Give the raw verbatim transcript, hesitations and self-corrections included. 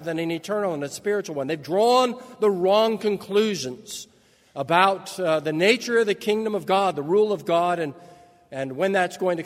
than an eternal and a spiritual one. They've drawn the wrong conclusions about uh, the nature of the kingdom of God, the rule of God, and, and when that's going to